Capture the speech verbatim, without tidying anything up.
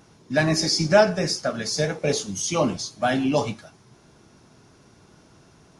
La necesidad de establecer presunciones va en lógica.